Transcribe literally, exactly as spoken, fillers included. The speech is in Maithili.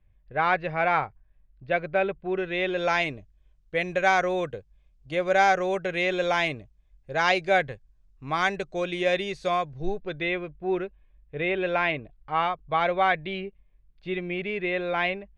Rajhara, Jagdalpur rail line, Pendra road, Gevra road rail line, Raigarh, Mand colliery सँ भूपदेवपुर रेल लाइन आ बरवाडीह चिरमिरी रेल लाइन